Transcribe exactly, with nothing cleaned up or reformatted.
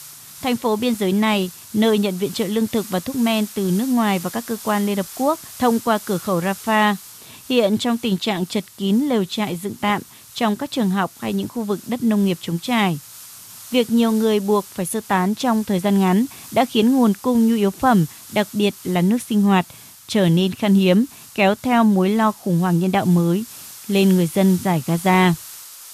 Thành phố biên giới này, nơi nhận viện trợ lương thực và thuốc men từ nước ngoài và các cơ quan Liên Hợp Quốc thông qua cửa khẩu Rafah, hiện trong tình trạng chật kín lều trại dựng tạm trong các trường học hay những khu vực đất nông nghiệp trống trải. Việc nhiều người buộc phải sơ tán trong thời gian ngắn đã khiến nguồn cung nhu yếu phẩm, đặc biệt là nước sinh hoạt, trở nên khan hiếm, kéo theo mối lo khủng hoảng nhân đạo mới lên người dân Dải Gaza.